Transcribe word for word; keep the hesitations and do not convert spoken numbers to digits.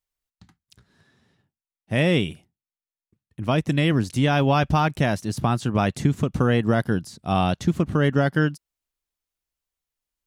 Hey, Invite the Neighbors D I Y podcast is sponsored by Two Foot Parade Records. Uh, Two Foot Parade Records